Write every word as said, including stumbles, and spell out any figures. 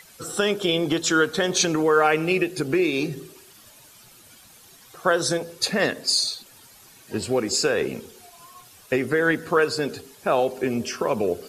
thinking, get your attention to where I need it to be. Present tense is what he's saying. A very present help in trouble.